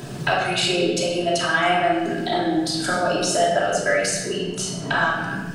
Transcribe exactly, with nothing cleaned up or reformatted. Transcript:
appreciate you taking the time and, and for what you said. That was very sweet. Um,